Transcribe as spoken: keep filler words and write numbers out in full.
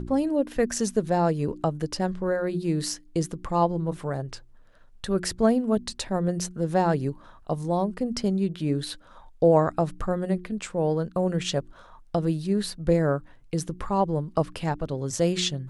Explain what fixes the value of the temporary use is the problem of rent. To explain what determines the value of long-continued use or of permanent control and ownership of a use bearer is the problem of capitalization.